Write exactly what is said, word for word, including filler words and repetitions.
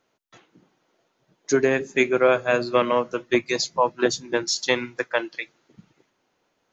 Today Figueroa has one of the biggest population density in the country.